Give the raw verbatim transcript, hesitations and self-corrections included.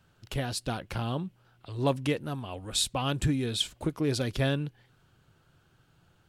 cast dot com. I love getting them. I'll respond to you as quickly as I can.